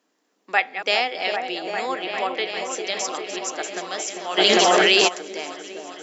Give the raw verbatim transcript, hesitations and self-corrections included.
But there have been no reported incidents of its customers modeling it to them.